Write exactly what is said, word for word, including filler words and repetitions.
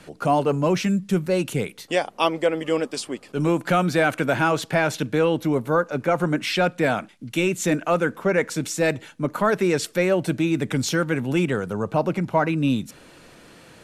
called a motion to vacate. Yeah, I'm going to be doing it this week. The move comes after the House passed a bill to avert a government shutdown. Gaetz and other critics have said McCarthy has failed to be the conservative leader the Republican Party needs.